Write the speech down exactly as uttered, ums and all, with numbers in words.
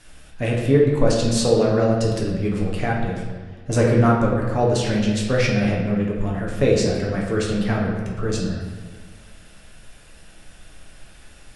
I had feared to question Sola relative to the beautiful captive, as I could not but recall the strange expression I had noted upon her face after my first encounter with the prisoner.